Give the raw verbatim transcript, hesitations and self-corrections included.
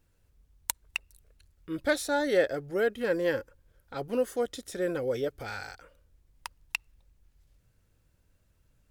Mpɛsɛ yɛ abura aduane a Abonofoɔ titire na wɔyɛ paa.